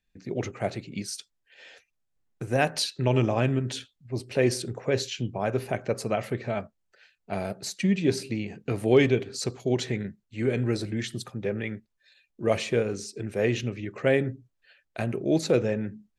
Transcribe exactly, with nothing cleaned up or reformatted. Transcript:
the autocratic East. That non-alignment was placed in question by the fact that South Africa uh, studiously avoided supporting U N resolutions condemning Russia's invasion of Ukraine, and also then